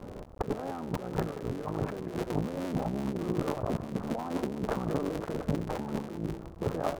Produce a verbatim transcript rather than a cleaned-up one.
Today I'm going to show you, I'm going to show you a really cool new device. Why do we kind of electric and can be without